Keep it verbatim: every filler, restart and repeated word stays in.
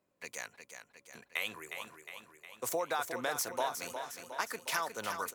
again, again, again, angry one. Before Doctor Mensa bought me, I could count the number of